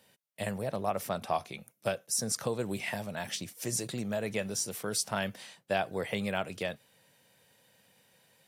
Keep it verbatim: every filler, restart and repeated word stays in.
And we had a lot of fun talking. But since COVID, we haven't actually physically met again. This is the first time that we're hanging out again.